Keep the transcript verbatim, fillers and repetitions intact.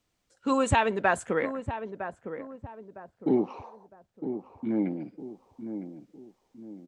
Who is having the best career? Who is having the best career? Who is having the best career? Ooh. Ooh. Mm. Ooh. Mm. Ooh.